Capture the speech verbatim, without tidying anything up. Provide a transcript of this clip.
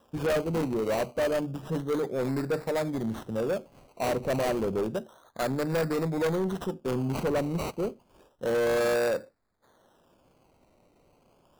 mücadele ediyordu. Hatta ben bir kez böyle on birde falan girmiştim eve. Arka mahalledeydi. Annemler beni bulamayınca çok endişelenmişti. Ee,